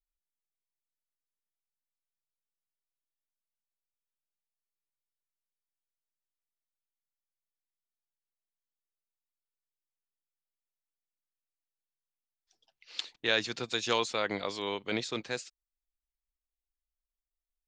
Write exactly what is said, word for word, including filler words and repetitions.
Ja, ich würde tatsächlich auch sagen, also wenn ich so einen Test